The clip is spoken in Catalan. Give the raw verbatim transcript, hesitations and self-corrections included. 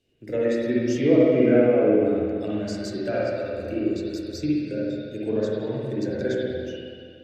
Redistribució activitat de l'alumnat amb necessitats educatives específiques li correspon fins a tres punts.